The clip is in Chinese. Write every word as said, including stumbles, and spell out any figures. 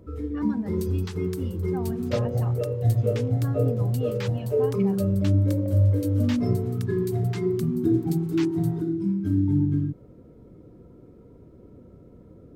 它们的栖息地较为狭小，且因当地农业渔业发展。